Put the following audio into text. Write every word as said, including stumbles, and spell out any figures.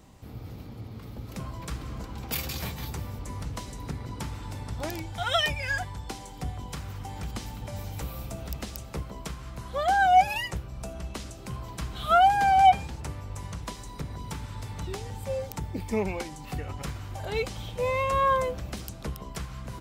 Oh my god. I can't.